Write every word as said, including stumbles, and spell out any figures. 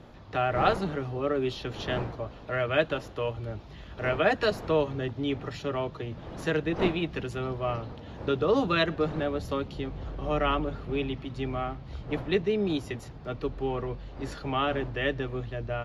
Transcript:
Тарас Григорович Шевченко реве та стогне. Реве та стогне Дніпро широкий, сердитий вітер завива. Додолу верби гне високі, горами хвилі підійма. І в блідий місяць на ту пору із хмари де-де вигляда.